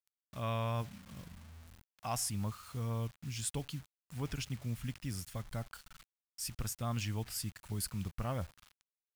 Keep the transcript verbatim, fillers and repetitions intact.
а, аз имах а, жестоки вътрешни конфликти за това как си представям живота си и какво искам да правя.